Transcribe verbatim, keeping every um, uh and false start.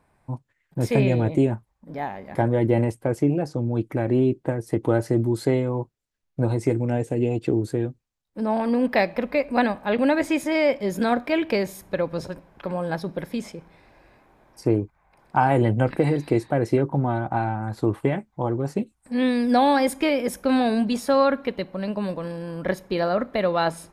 ¿no? No es tan Sí, llamativa. ya, En ya. cambio, allá en estas islas son muy claritas, se puede hacer buceo. No sé si alguna vez haya hecho buceo. No, nunca. Creo que, bueno, alguna vez hice snorkel, que es, pero pues como en la superficie. Sí. Ah, el snorkel es el que es parecido como a, a surfear o algo así. Mm, no, es que es como un visor que te ponen como con un respirador, pero vas